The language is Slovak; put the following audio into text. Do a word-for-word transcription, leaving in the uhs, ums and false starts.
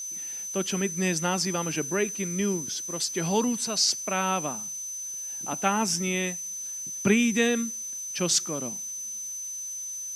To, čo my dnes nazývame, že breaking news, proste horúca správa. A tá znie, prídem čoskoro.